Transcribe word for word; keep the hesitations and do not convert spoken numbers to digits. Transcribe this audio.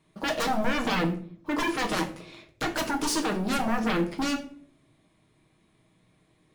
and move on 혹은 forget 똑같은 뜻이거든요. move on 그냥